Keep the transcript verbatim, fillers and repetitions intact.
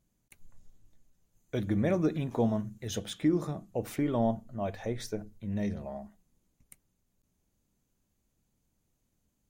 It gemiddelde ynkommen is op Skylge op Flylân nei it heechste yn Nederlân.